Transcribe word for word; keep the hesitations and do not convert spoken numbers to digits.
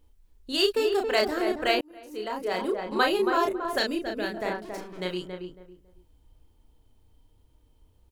ఏకైక ప్రధాన primate శిలాజాలు Myanmar సమీప ప్రాంతానికి చెందినవి.